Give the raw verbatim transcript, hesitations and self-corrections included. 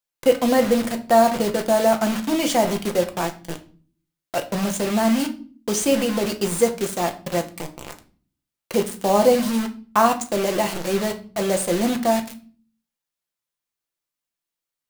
پھر عمر بن خطاب رضی اللہ عنہ نے شادی کی درخواست کی اور ام سلمہ نے اسے بھی بڑی عزت کے ساتھ رد کر دیا۔ پھر فوراً ہی آپ صلی اللہ علیہ وسلم کا